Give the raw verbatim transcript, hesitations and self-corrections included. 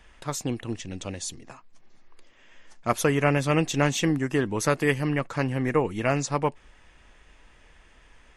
타스님 통신은 전했습니다. 앞서 이란에서는 지난 십육 일 모사드에 협력한 혐의로 이란 사법